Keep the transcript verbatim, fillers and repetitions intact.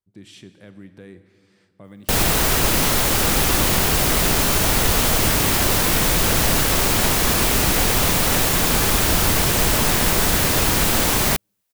this shit every day. Weil wenn ich...